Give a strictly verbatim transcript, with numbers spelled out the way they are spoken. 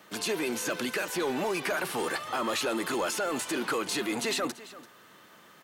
W dziewięć z aplikacją Mój Carrefour, a maślany croissant tylko dziewięćdziesiąt